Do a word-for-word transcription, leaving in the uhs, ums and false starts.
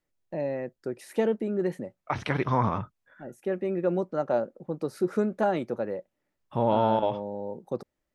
えーっと、スキャルピングですね。あ、スキャルピング。はい、スキャルピングがもっとなんか、本当数分単位とかで、あはあ。のーこと